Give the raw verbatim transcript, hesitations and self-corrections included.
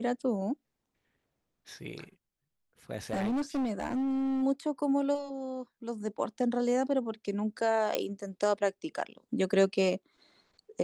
Mira tú. Sí, fue hace A mí no se años. me dan mucho como los, los deportes en realidad, pero porque nunca he intentado practicarlo. Yo creo que